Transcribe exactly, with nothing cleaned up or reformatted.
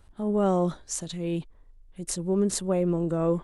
"Oh well," said he, "it's a woman's way, Mungo.